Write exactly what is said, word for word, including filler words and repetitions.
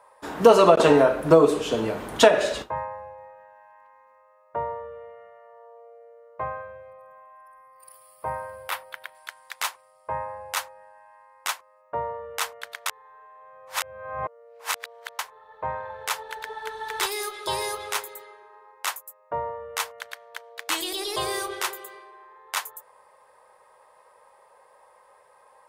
Do zobaczenia, do usłyszenia. Cześć!